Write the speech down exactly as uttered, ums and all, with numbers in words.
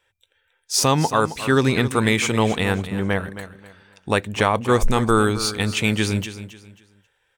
Some are purely informational and numeric, like job growth numbers and changes in